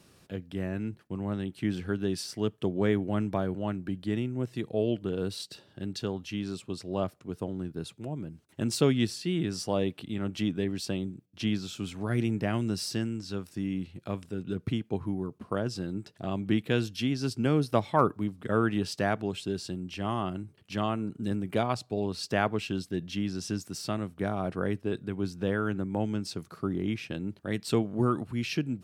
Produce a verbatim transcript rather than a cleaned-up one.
again, when one of the accusers heard, they slipped away one by one, beginning with the oldest until Jesus was left with only this woman. And so you see is like, you know, they were saying Jesus was writing down the sins of the of the, the people who were present um, because Jesus knows the heart. We've already established this in John. John in the gospel establishes that Jesus is the Son of God, right? That, that was there in the moments of creation, right? So we're, we shouldn't